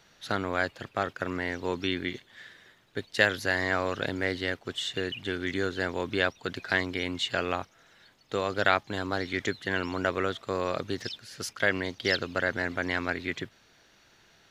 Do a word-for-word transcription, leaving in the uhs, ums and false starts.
सनवाइथर Parker में, वो भी पिक्चर्स हैं और इमेज है, कुछ जो वीडियोस हैं वो भी आपको दिखाएंगे इंशाल्लाह। तो अगर आपने हमारे यूट्यूब चैनल मुंडा ब्लॉग्स को अभी तक सब्सक्राइब नहीं किया तो बराबर मेहरबानी हमारे यूट्यूब